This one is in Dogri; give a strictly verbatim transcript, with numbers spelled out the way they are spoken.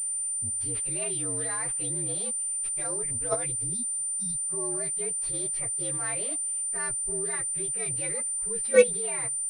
जिसले युवराज सिंह ने स्टुअर्ट ब्रॉड की इक्को ओवर के छह छक्के मारे तो पूरा क्रिकेट जगत खुश हो गया।